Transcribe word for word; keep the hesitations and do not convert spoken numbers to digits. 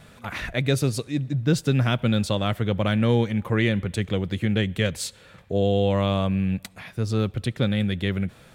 I guess it's, it, this didn't happen in South Africa, but I know in Korea in particular with the Hyundai Getz, or um, there's a particular name they gave it.